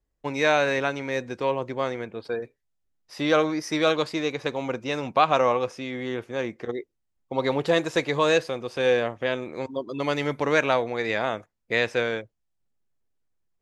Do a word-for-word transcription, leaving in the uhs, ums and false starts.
unidad del anime, de todos los tipos de anime, entonces sí vi algo, sí vi algo así de que se convertía en un pájaro o algo así vi al final y creo que como que mucha gente se quejó de eso, entonces al final no, no me animé por verla, como que dije, ah, que ese...